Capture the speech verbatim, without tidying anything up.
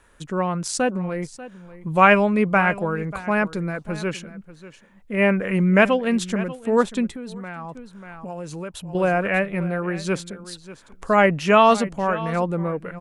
drawn suddenly, violently backward, and clamped in that position, and a metal instrument forced into his mouth while his lips bled in their resistance, pried jaws apart and held them open.